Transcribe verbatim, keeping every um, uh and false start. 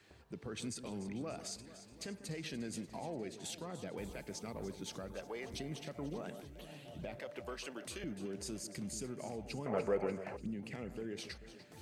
the person's own lust. Temptation isn't always described that way. In fact, it's not always described that way in James chapter one. Back up to verse number two, where it says, consider it all joy, my brethren, when you encounter various trials.